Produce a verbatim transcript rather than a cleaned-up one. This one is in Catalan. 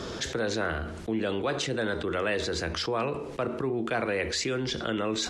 Expressar un llenguatge de naturalesa sexual per provocar reaccions en els